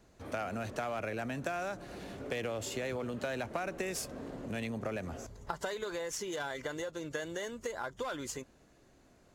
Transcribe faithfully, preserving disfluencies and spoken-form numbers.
No estaba reglamentada, pero si hay voluntad de las partes, no hay ningún problema. Hasta ahí lo que decía el candidato a intendente, actual viceintendente.